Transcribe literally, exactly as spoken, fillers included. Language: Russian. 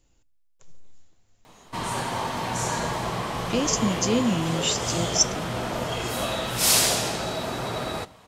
песня день и ночь с текстом